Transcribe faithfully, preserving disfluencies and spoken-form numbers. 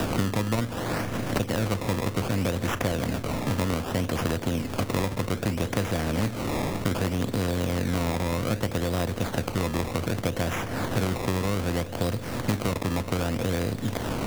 színpadban. Ez akkor ott az emberek is kellenek. Gondolom fontos, hogy aki akkor blokkot tudja kezelni, úgyhogy no, ötlekedve várjuk ezt a blokkot, ötletes rögtúról, hogy akkor mikor tudnak olyan itt